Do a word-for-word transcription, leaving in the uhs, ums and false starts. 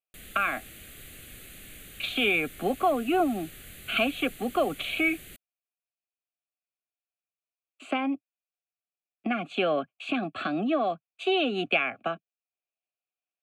二，是不够用还是不够吃？三，那就向朋友借一点吧。